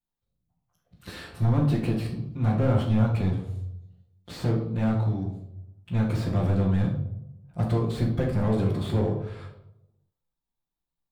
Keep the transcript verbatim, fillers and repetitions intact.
V momente, keď naberáš nejaké, nejakú, nejaké sebavedomie, a to si pekne rozdiel to slovo,